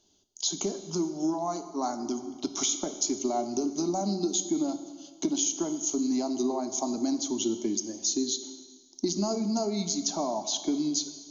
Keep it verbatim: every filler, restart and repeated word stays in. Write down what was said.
to get the right land, the, the prospective land, the, the land that's going to going to strengthen the underlying fundamentals of the business is is no no easy task. And